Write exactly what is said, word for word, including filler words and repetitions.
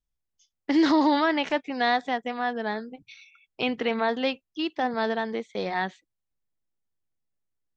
No, maneja si nada se hace más grande. Entre más le quitas, más grande se hace.